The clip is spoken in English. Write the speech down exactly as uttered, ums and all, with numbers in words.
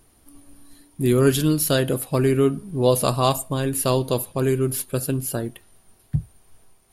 The original site of Holyrood was a half-mile south of Holyrood's present site.